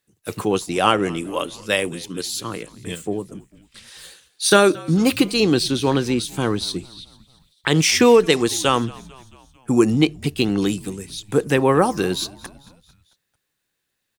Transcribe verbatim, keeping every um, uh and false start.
Of course, the irony was there was Messiah before them. So Nicodemus was one of these Pharisees. And sure, there were some who were nitpicking legalists, but there were others